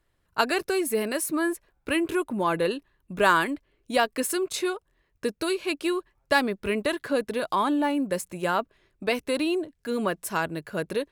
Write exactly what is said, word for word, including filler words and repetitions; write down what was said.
اگر تۄہہِ ذہنس منٛز پرنٹرُک ماڈل، برانڈ، یا قٕسم چھُ تہٕ تُہۍ ہیٚکِو تمہِ پرنٹر خٲطرٕ آن لائن دٔستیاب بہتریٖن قۭمَت ژھارنہٕ خٲطرٕ۔